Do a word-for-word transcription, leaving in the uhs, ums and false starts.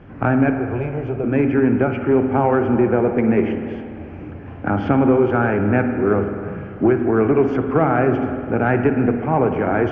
I met with leaders of the major industrial powers and developing nations. Now, some of those I met were, with were a little surprised that I didn't apologize